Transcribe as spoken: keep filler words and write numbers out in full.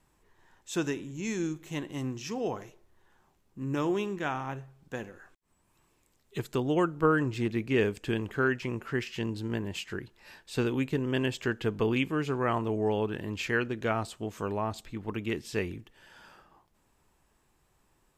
so that you can enjoy knowing God better. If the Lord burns you to give to Encouraging Christians Ministry so that we can minister to believers around the world and share the gospel for lost people to get saved,